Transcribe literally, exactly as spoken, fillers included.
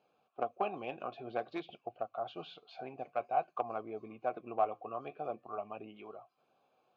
Freqüentment, els seus èxits o fracassos s'han interpretat com la viabilitat global econòmica del programari lliure.